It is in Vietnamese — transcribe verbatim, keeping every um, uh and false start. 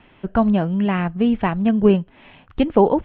được công nhận là vi phạm nhân quyền. Chính phủ Úc